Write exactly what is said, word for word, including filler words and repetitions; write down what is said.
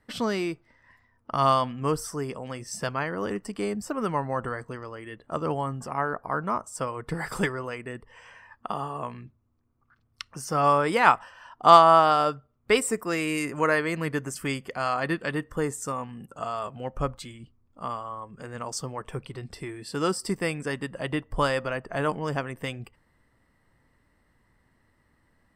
Actually, um, mostly only semi-related to games. Some of them are more directly related. Other ones are, are not so directly related. Um, so, yeah. Uh, basically, what I mainly did this week, uh, I did I did play some uh, more P U B G. Um, and then also more Toukiden two. So those two things I did I did play, but I, I don't really have anything